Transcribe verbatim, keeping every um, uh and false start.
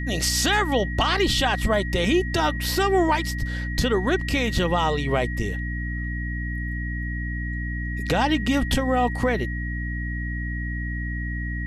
Several body shots right there. He dug several rights to the ribcage of Ali right there. You gotta give Terrell credit.